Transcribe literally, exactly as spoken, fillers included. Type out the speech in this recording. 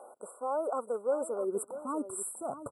The Friar of the Rosary was quite sick.